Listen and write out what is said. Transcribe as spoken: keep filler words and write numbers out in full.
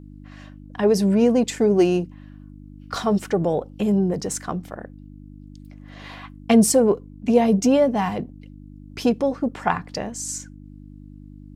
I was really, truly comfortable in the discomfort. And so the idea that people who practice